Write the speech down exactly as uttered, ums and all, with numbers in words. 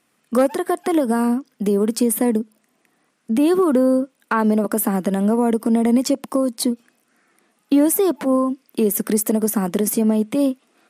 గోత్రకర్తలుగా దేవుడు చేశాడు. దేవుడు ఆమెను ఒక సాధనంగా వాడుకున్నాడని చెప్పుకోవచ్చు. యోసేపు యేసుక్రీస్తునకు సాదృశ్యమైతే